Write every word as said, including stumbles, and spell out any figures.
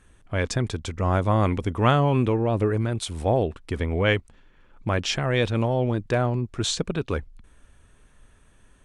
I attempted to drive on, but the ground, or rather immense vault, giving way, my chariot and all went down precipitately.